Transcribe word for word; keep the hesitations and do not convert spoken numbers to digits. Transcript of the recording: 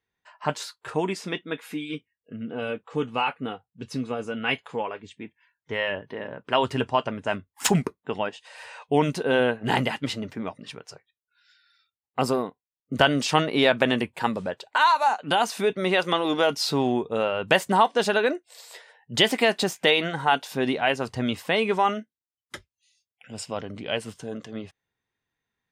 hat Cody Smith McPhee äh, Kurt Wagner beziehungsweise Nightcrawler gespielt. Der, der blaue Teleporter mit seinem Fump-Geräusch. Und äh, nein, der hat mich in dem Film überhaupt nicht überzeugt. Also dann schon eher Benedict Cumberbatch. Aber das führt mich erstmal rüber zu äh, besten Hauptdarstellerin. Jessica Chastain hat für The Eyes of Tammy Faye gewonnen. Was war denn The Eyes of Tammy Faye?